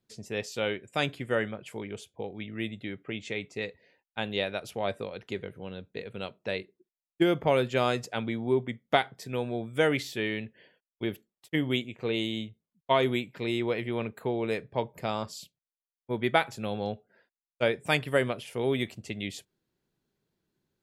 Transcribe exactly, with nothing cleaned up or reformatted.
listen to this. So thank you very much for all your support. We really do appreciate it. And yeah, that's why I thought I'd give everyone a bit of an update. Do apologize, and we will be back to normal very soon with two weekly, bi-weekly, whatever you want to call it, podcasts. We'll be back to normal. So thank you very much for all your continued support.